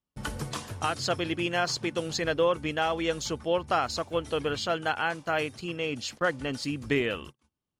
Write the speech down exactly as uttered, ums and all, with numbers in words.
At sa Pilipinas, pitong senador binawi ang suporta sa kontrobersyal na anti-teenage pregnancy bill.